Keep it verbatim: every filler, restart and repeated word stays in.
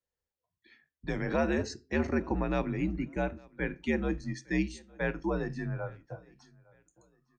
De vegades és recomanable indicar per què no existeix pèrdua de generalitat.